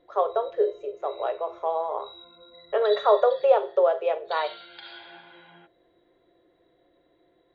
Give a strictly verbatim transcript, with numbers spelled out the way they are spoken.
เขาต้องถือศีลสองร้อยกว่าข้อดังนั้นเขาต้องเตรียมตัวเตรียมใจ